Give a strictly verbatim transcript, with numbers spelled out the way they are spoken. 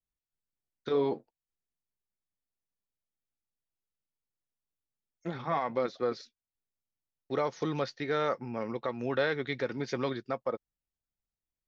तो हाँ, बस बस पूरा फुल मस्ती का हम लोग का मूड है, क्योंकि गर्मी से हम लोग जितना